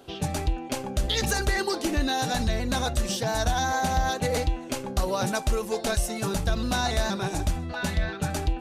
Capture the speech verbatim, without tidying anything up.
Itzande mugine na gane na gatusharade awana provocation tamayama